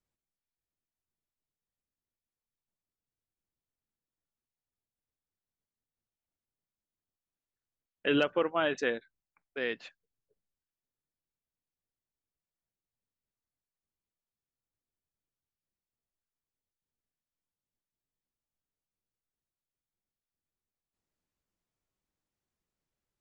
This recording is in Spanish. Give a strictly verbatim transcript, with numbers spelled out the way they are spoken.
Es la forma de ser, de hecho.